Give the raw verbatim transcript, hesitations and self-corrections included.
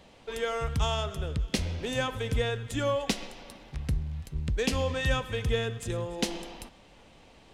Your hand, me have to get you. Me know me have to get you.